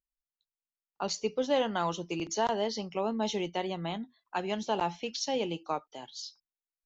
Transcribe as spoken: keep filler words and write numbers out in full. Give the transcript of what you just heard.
Els tipus d'aeronaus utilitzades inclouen majoritàriament avions d'ala fixa i helicòpters.